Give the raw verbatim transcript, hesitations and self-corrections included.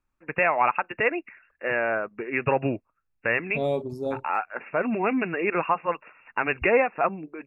بتاعه على حد تاني آه يضربوه، فاهمني؟ اه بالظبط. فالمهم ان ايه اللي حصل، قامت جايه فقام